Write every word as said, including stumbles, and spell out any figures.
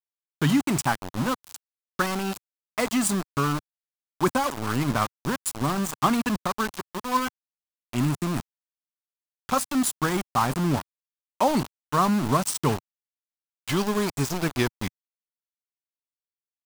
so you can tackle nooks, crannies, edges, and curves without worrying about rips, runs, uneven coverage, or anything else. Custom Spray five in one, only from Rust-Oleum. Jewelry isn't a gift